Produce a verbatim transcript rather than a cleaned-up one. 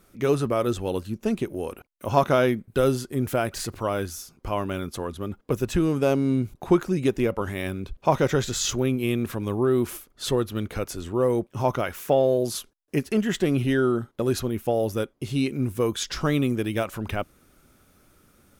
goes about as well as you'd think it would. Hawkeye does, in fact, surprise Power Man and Swordsman, but the two of them quickly get the upper hand. Hawkeye tries to swing in from the roof. Swordsman cuts his rope. Hawkeye falls. It's interesting here, at least when he falls, that he invokes training that he got from Captain